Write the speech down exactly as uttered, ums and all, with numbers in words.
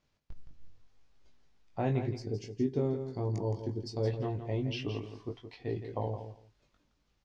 Einige Zeit später kam auch die Bezeichnung Angel Food Cake auf.